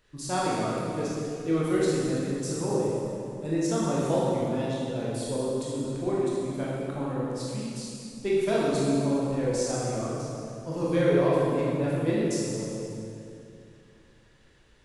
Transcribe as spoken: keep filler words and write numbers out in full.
Sally laughed because they were first invented in Savoy, and it's not my fault you imagined that I had swallowed two of the porters to be found at the corner of the streets. Big fellows who would call them Paris Savoyards, although very often they had never been in Savoy.